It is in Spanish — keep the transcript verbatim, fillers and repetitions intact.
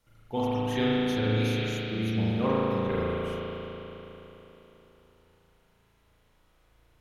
Construcción, servicios, turismo menor, entre otros.